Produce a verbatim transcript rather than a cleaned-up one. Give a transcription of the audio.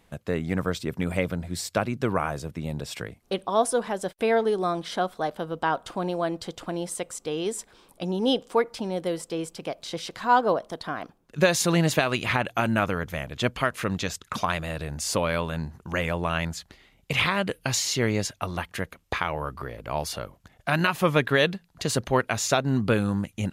at the University of New Haven who studied the rise of the industry. It also has a fairly long shelf life of about twenty-one to twenty-six days, and you need fourteen of those days to get to Chicago at the time. The Salinas Valley had another advantage, apart from just climate and soil and rail lines. It had a serious electric power grid also. Enough of a grid to support a sudden boom in